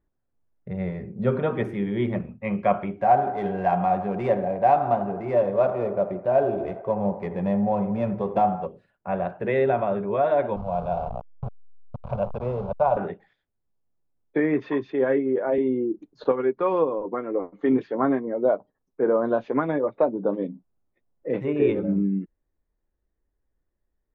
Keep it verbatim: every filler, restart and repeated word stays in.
Eh, yo creo que si vivís en, en capital, en la mayoría, la gran mayoría de barrios de capital, es como que tenés movimiento tanto a las tres de la madrugada como a, la- a las tres de la tarde. Sí, sí, sí, hay, hay, sobre todo, bueno, los fines de semana ni hablar, pero en la semana hay bastante también. Sí, Este, mm,